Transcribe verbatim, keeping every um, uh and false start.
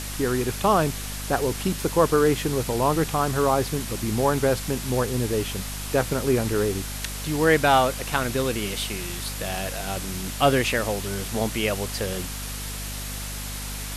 period of time, that will keep the corporation with a longer time horizon. There'll be more investment, more innovation. Definitely underrated. Do you worry about accountability issues that um, other shareholders won't be able to